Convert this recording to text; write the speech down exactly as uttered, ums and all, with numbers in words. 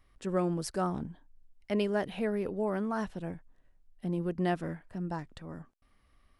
Jerome was gone, and he let Harriet Warren laugh at her, and he would never come back to her.